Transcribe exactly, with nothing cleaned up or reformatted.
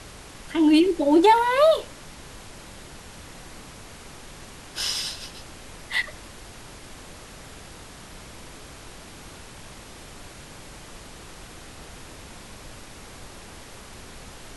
Thằng người yêu cũ chứ ấy.